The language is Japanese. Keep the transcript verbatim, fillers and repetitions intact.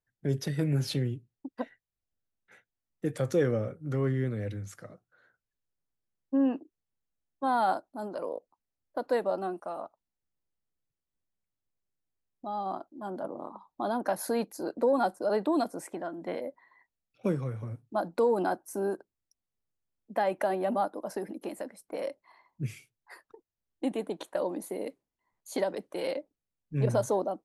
めっちゃ変な趣味。え、例えば、どういうのやるんですか？うん。まあ、なんだろう。例えばなんか、まあ、なんだろうな。まあなんかスイーツ、ドーナツ、私ドーナツ好きなんで、はいはいはい。まあドーナツ代官山とかそういうふうに検索して、で、出てきたお店調べて、良さうん。そうだ